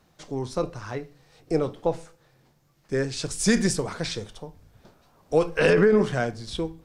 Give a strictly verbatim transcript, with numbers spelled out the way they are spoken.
mashquulsan tahay inaad qof dee shakhsiyadiisa wax ka sheegto oo ceebeen u raadiso